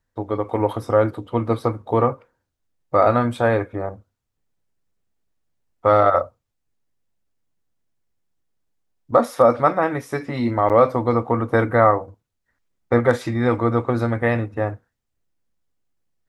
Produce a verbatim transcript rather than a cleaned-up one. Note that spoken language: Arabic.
وكده كله خسر عيلته كل ده بسبب الكورة. فأنا مش عارف يعني. فبس فأتمنى إن السيتي مع الوقت وكده كله ترجع، وترجع الشديدة وكده كله زي ما كانت يعني.